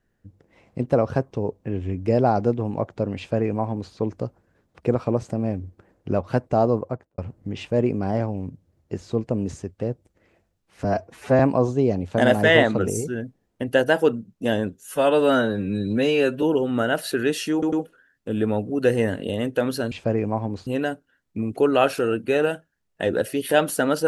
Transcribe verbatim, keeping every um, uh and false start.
انت لو خدته الرجالة عددهم اكتر مش فارق معاهم السلطة، كده خلاص تمام. لو خدت عدد اكتر مش فارق معاهم السلطة من الستات، فاهم قصدي؟ يعني فاهم انا انا عايز فاهم، اوصل بس لايه. انت هتاخد يعني فرضا ان المية دول هم نفس الريشيو اللي موجودة هنا. يعني انت مثلا مش فارق معاهم الس- هنا من كل عشر رجالة هيبقى في خمسة مثلا